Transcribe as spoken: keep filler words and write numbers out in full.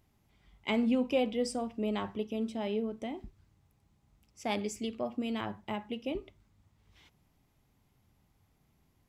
and UK address of main applicant चाहिए होता है, salary slip of main applicant,